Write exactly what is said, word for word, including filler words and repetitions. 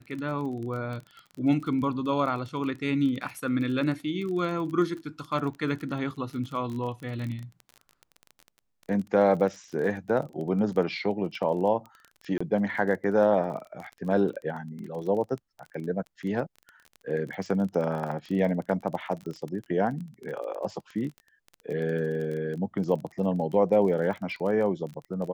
كده و وممكن برضه أدوّر على شغل تاني أحسن من اللي أنا فيه و وproject التخرُّج كده، كده هيخلص إن شاء الله فعلًا يعني. أنت بس اهدى، وبالنسبة للشغل إن شاء الله في قدّامي حاجة كده احتمال يعني لو ضبطت هاكلّمك فيها، آآ بحيث إن أنت في يعني مكان تبع حد صديقي يعني آآ أثق فيه، آآ ممكن يضبّط لنا الموضوع ده ويريّحنا شوية ويضبّط لنا